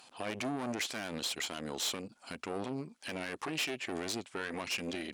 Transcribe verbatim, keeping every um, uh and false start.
"I do understand, Mister Samuelson," I told him, "and I appreciate your visit very much indeed.